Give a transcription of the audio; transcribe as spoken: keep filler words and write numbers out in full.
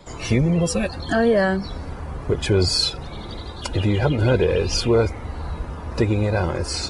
Human, was it? Oh, yeah. Which was, if you haven't heard it, it's worth digging it out. It's